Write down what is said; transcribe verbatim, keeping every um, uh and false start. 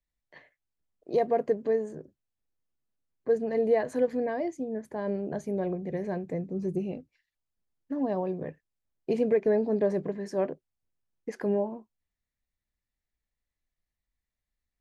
Y aparte, pues, pues el día solo fue una vez y no estaban haciendo algo interesante, entonces dije, no voy a volver. Y siempre que me encuentro a ese profesor, es como,